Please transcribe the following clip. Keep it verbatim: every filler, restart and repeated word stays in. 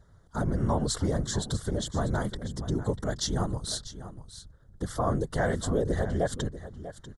I'm enormously anxious to finish my night at the Duke of Bracciano's. They found the carriage where they had left it.